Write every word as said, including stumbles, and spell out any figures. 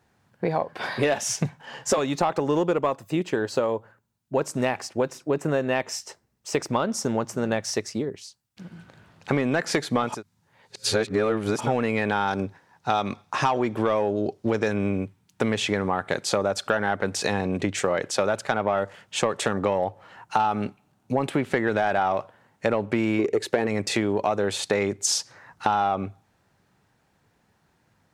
We hope. Yes. So you talked a little bit about the future. So what's next? What's what's in the next six months and what's in the next six years? I mean, the next six months is dealers honing in on um, how we grow within the Michigan market. So that's Grand Rapids and Detroit. So that's kind of our short-term goal. Um, once we figure that out, it'll be expanding into other states. Um,